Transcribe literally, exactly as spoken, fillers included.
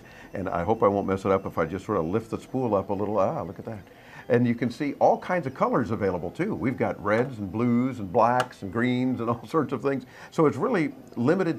And I hope I won't mess it up if I just sort of lift the spool up a little. Ah, look at that. And you can see all kinds of colors available too. We've got reds and blues and blacks and greens and all sorts of things. So it's really limited